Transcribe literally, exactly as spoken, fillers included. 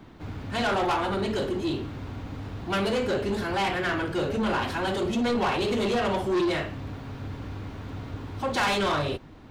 ให้เราระวังแล้วมันไม่เกิดขึ้นอีกมันไม่ได้เกิดขึ้นครั้งแรกนะนะมันเกิดขึ้นมาหลายครั้งแล้วจนพี่ไม่ไหวนี่พี่เลยเรียกเรามาคุยเนี่ยเข้าใจหน่อย